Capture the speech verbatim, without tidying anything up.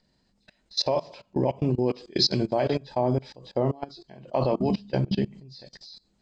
Soft, rotten wood is an inviting target for termites and other wood-damaging insects.